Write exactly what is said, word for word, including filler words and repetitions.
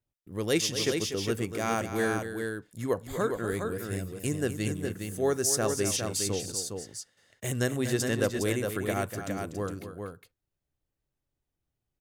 relationship, relationship with the living God, God where, where you are partnering, partnering with him in the vineyard for the salvation of souls. souls. And then we and just then end up waiting for God, God to do the work. work.